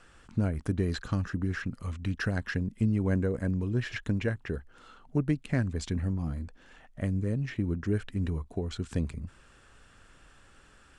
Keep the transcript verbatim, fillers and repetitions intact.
Tonight, the day's contribution of detraction, innuendo, and malicious conjecture would be canvassed in her mind, and then she would drift into a course of thinking.